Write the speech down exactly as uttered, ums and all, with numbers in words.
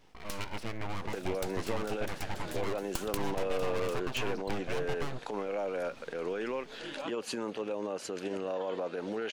Garnizoanele organizăm uh, ceremonii de comemorare a eroilor. Eu țin întotdeauna să vin la Oarba de Mureș